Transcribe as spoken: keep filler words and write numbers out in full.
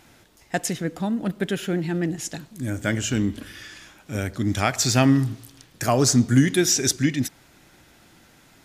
Herzlich willkommen und bitte schön, Herr Minister. Ja, danke schön. Äh, guten Tag zusammen. Draußen blüht es, es blüht in